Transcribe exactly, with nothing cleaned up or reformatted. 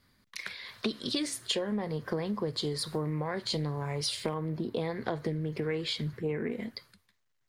The East Germanic languages were marginalized from the end of the Migration period.